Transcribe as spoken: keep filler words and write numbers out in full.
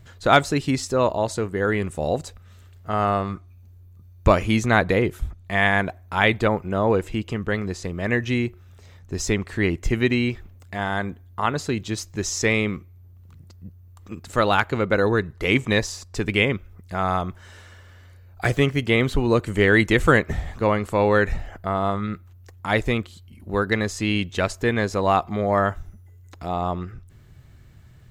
So obviously he's still also very involved, um, but he's not Dave. And I don't know if he can bring the same energy, the same creativity, and honestly just the same, for lack of a better word, Dave-ness to the game. Um, I think the games will look very different going forward. Um, I think we're going to see Justin as a lot more... Um,